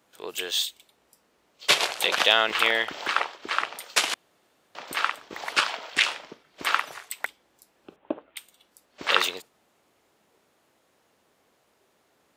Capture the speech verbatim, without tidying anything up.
So we'll just dig down here. As you can